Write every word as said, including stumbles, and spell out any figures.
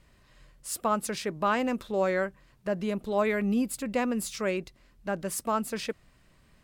Sponsorship by an employer, that the employer needs to demonstrate that the sponsorship